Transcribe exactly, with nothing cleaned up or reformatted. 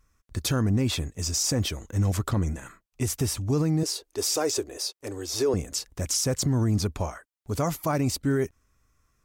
Determination is essential in overcoming them. It's this willingness, decisiveness, and resilience that sets Marines apart. With our fighting spirit,